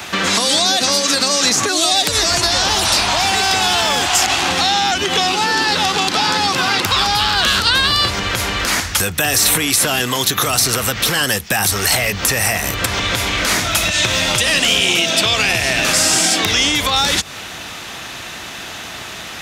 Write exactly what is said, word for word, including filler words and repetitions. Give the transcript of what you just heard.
Oh, what? Hold it, hold it. Still on the fight out. Oh, he got it. Oh, my God. The best freestyle motocrossers of the planet battle head to head. Danny Torres. Levi